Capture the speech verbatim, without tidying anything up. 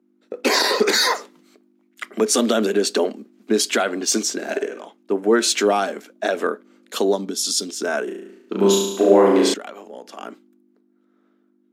But sometimes I just don't miss driving to Cincinnati at all. The worst drive ever, Columbus to Cincinnati. The most boringest drive of all time.